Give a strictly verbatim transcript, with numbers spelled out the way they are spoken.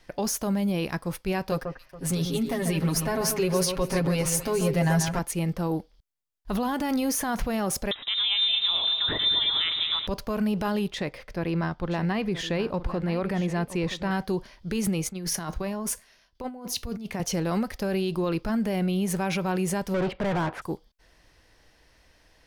O sto menej ako v piatok, z nich intenzívnu starostlivosť potrebuje sto jedenásť pacientov. Vláda New South Wales pre podporný balíček, ktorý má podľa najvyššej obchodnej organizácie štátu Business New South Wales pomôcť podnikateľom, ktorí kvôli pandémii zvažovali zatvoriť prevádzku.